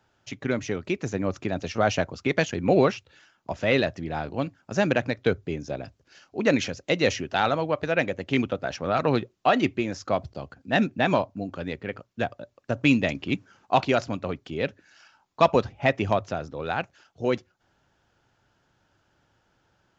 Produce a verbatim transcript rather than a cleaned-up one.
különbség a kétezer-nyolc-kilences válsághoz képest, hogy most a fejlett világon az embereknek több pénze lett. Ugyanis az Egyesült Államokban például rengeteg kimutatás van arról, hogy annyi pénzt kaptak, nem, nem a munkanélküliek, de tehát mindenki, aki azt mondta, hogy kér, kapott heti hatszáz dollárt, hogy